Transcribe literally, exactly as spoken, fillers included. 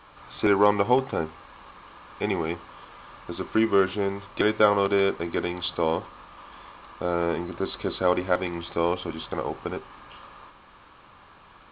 sit around the whole time. Anyway, there's a free version. Get it downloaded and get it installed. Uh, in this case, I already have it installed, so I'm just gonna open it.